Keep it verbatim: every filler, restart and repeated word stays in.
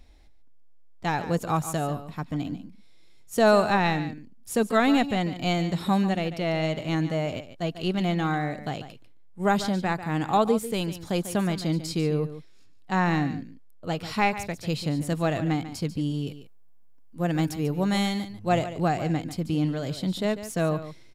that was also happening. So, um, so growing up in, in the home that I did, and the, like, even in our, like, Russian background, all these things played so much into, um, like, high expectations of what it meant to be, what it meant to be a woman, what it, what it meant to be in relationships. So,